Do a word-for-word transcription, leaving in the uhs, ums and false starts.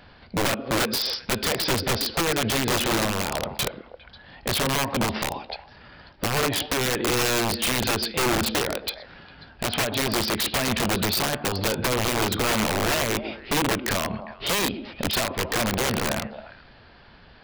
But it's, the text says the Spirit of Jesus will not allow them to. It's a remarkable thought. The Holy Spirit is Jesus in the Spirit. That's why Jesus explained to the disciples that though he was going away, he would come. He himself would come again to them.